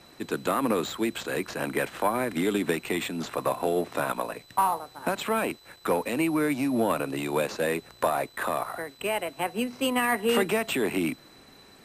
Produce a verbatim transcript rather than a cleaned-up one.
to Domino's Sweepstakes and get five yearly vacations for the whole family. All of them. That's right. Go anywhere you want in the U S A by car. Forget it. Have you seen our heat? Forget your heat.